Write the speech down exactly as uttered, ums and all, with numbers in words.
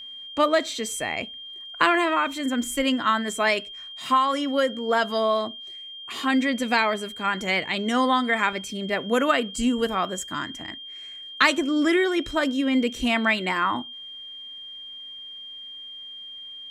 But let's just say I don't have options. I'm sitting on this like Hollywood level, hundreds of hours of content. I no longer have a team to, what do I do with all this content? I could literally plug you into Cam right now.